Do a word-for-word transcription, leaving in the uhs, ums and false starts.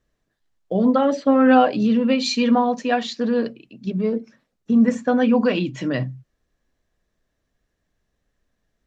Ondan sonra yirmi beş yirmi altı yaşları gibi Hindistan'a yoga eğitimi